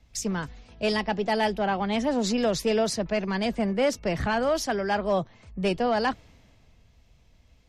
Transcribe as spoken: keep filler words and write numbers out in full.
En la capital altoaragonesa, eso sí, los cielos permanecen despejados a lo largo de toda la